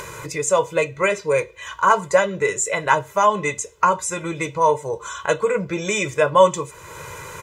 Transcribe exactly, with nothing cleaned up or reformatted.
with yourself, like breath work. I've done this and I found it absolutely powerful. I couldn't believe the amount of